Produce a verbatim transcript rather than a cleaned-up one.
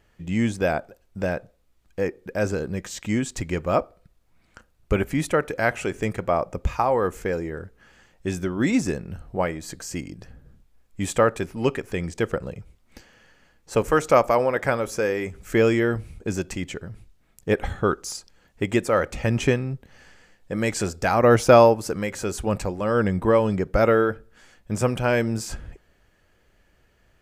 use that that as an excuse to give up. But if you start to actually think about the power of failure is the reason why you succeed, you start to look at things differently. So first off, I want to kind of say failure is a teacher. It hurts. It gets our attention. It makes us doubt ourselves. It makes us want to learn and grow and get better. And sometimes